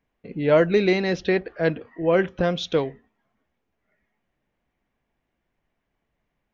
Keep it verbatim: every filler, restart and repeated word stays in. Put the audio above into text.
Yardley Lane Estate and Walthamstow.